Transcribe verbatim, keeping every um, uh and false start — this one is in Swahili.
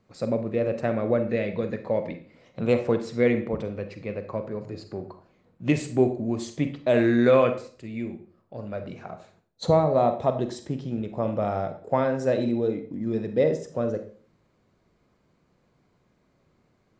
kwa sababu the other time I went there, I got the copy. And therefore, it's very important that you get a copy of this book. This book will speak a lot to you on my behalf. Swala la public speaking ni kwamba kwanza ili you are the best, kwanza